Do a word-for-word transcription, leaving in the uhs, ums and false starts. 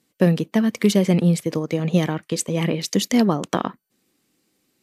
pönkittävät kyseisen instituution hierarkkista järjestystä ja valtaa.